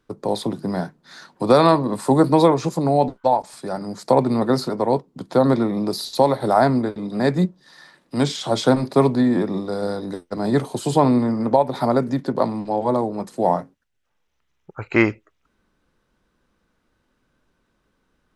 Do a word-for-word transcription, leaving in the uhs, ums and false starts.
التواصل الاجتماعي. وده انا في وجهة نظري بشوف ان هو ضعف. يعني المفترض ان مجالس الادارات بتعمل الصالح العام للنادي، مش عشان ترضي ال- الجماهير، خصوصا ان بعض الحملات دي بتبقى ممولة ومدفوعة. اكيد.